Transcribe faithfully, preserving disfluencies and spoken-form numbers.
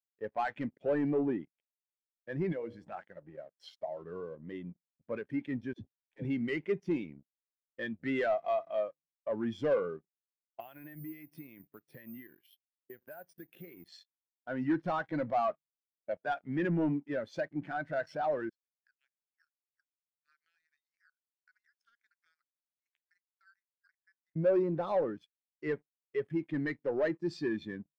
if I can play in the league, and he knows he's not going to be a starter or a main, but if he can just, can he make a team and be a, a, a, a reserve on an N B A team for ten years? If that's the case, I mean, you're talking about if that minimum, you know, second contract salary is million dollars. If if he can make the right decision